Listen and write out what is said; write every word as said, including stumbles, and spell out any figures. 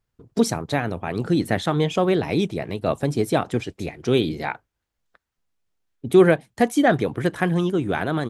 不想蘸的话，你可以在上面稍微来一点那个番茄酱，就是点缀一下。就是它鸡蛋饼不是摊成一个圆的吗？